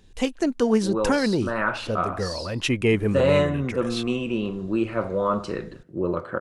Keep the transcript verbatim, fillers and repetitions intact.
Take them to his attorney, said the girl, and she gave him the name and address. Then the meeting we have wanted will occur.